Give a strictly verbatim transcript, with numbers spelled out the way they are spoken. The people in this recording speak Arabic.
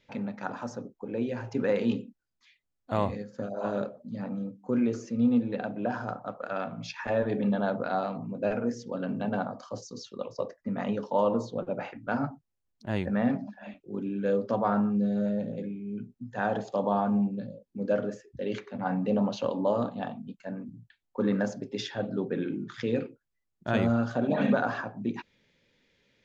انك على حسب الكليه هتبقى ايه. اه ف يعني كل السنين اللي قبلها ابقى مش حابب ان انا ابقى مدرس، ولا ان انا اتخصص في دراسات اجتماعيه خالص، ولا بحبها. ايوه تمام. وطبعا ال... انت عارف طبعا مدرس التاريخ كان عندنا ما شاء الله، يعني كان كل الناس بتشهد له بالخير. ايوه فخلاني بقى حبي